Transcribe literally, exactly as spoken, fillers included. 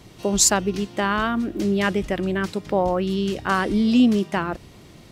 Responsabilità mi ha determinato poi a limitare